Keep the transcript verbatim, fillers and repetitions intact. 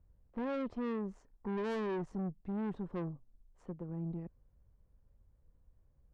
"There it is, glorious and beautiful," said the reindeer.